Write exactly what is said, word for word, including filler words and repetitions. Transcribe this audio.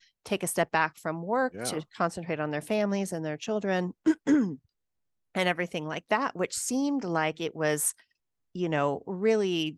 take a step back from work yeah. to concentrate on their families and their children and everything like that, which seemed like it was, you know, really